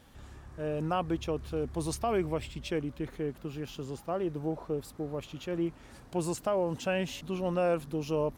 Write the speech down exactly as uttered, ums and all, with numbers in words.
nabyć od pozostałych właścicieli, tych, którzy jeszcze zostali, dwóch współwłaścicieli, pozostałą część, dużo nerw, dużo